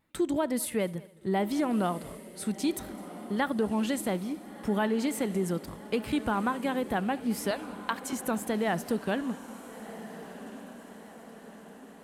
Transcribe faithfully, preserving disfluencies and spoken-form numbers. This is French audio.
Tout droit de Suède, la vie en ordre. Sous-titre, l'art de ranger sa vie pour alléger celle des autres. Écrit par Margareta Magnusson, artiste installée à Stockholm.